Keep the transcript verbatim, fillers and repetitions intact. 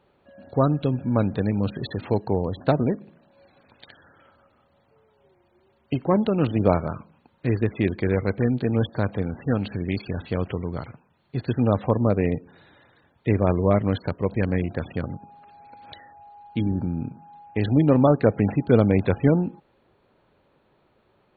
cuánto mantenemos ese foco estable y cuánto nos divaga, es decir, que de repente nuestra atención se dirige hacia otro lugar. Esta es una forma de evaluar nuestra propia meditación. Y es muy normal que al principio de la meditación